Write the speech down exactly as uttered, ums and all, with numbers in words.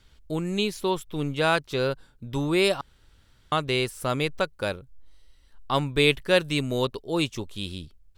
उन्नी सौ सतुंजा च दुए दे समें तक्कर अम्बेडकर दी मौत होई चुकी ही।